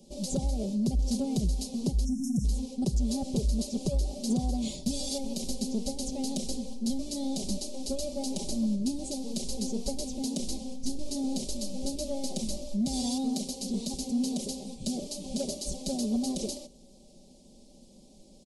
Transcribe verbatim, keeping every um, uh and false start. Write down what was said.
Daddy, make you ready, make you dance, make you happy, make you feel daddy. Music is your best friend, you know, baby. Music is your best friend, you know, baby. Not on, you have to music, hit it, hit it, feel the magic.